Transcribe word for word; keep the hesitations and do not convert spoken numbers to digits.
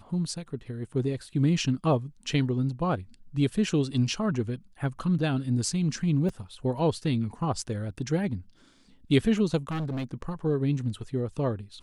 Home Secretary for the exhumation of Chamberlain's body. The officials in charge of it have come down in the same train with us. We're all staying across there at the Dragon. The officials have gone to make the proper arrangements with your authorities.